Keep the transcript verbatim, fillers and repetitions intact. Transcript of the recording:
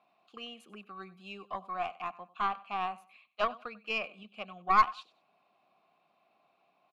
please leave a review over at Apple Podcasts. Don't forget, you can watch